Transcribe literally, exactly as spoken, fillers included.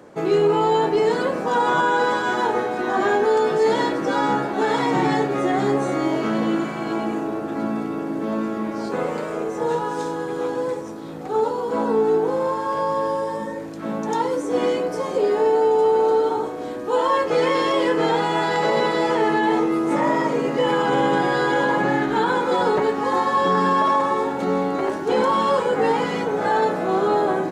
You are beautiful. I will lift up my hands and sing. Jesus, oh Lord, I sing to you, forgiven Savior. I'm overcome with your great love for me.